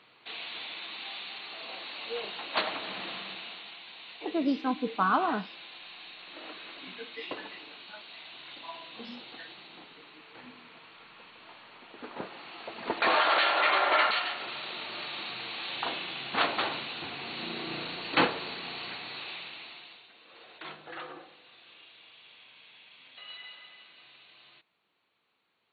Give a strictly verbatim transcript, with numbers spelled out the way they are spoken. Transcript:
É que a gente não se fala?